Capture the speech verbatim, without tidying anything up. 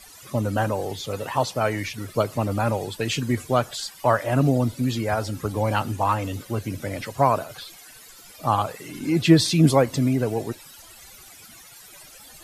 fundamentals, or that house values should reflect fundamentals. They should reflect our animal enthusiasm for going out and buying and flipping financial products. Uh, it just seems like to me that what we're